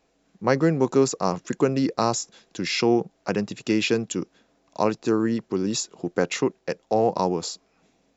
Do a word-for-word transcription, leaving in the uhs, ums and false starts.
migrant workers are frequently asked to show identification to auxiliary police who patrol at all hours